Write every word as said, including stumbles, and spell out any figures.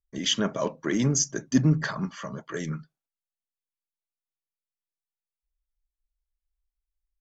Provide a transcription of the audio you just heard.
Information about brains that didn't come from a brain.